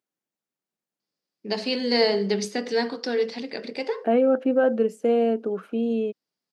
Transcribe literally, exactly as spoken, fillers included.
ده في ال الدبستات اللي أنا كنت وريتها لِك قبل كده؟ أيوه في بقى الدريسات وفي